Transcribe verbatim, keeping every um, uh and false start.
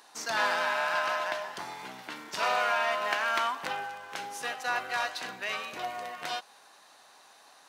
It's alright now, since I've got you, baby.